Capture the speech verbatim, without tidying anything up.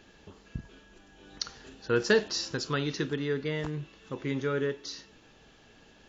So that's it. That's my YouTube video again. Hope you enjoyed it.